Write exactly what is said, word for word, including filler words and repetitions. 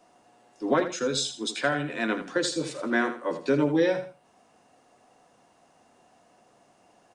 The waitress was carrying an impressive amount of dinnerware.